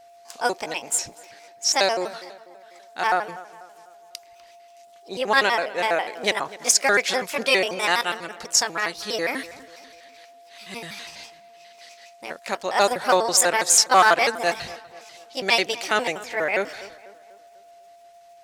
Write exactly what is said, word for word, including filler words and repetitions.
openings. So um, you want to, uh, you know, discourage them from doing that. I'm going to put some right here. There are a couple of other holes that I've spotted that he may be coming through.